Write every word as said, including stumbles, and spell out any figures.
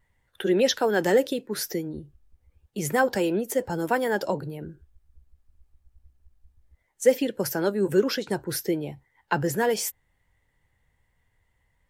który mieszkał na dalekiej pustyni i znał tajemnicę panowania nad ogniem. Zefir postanowił wyruszyć na pustynię, aby znaleźć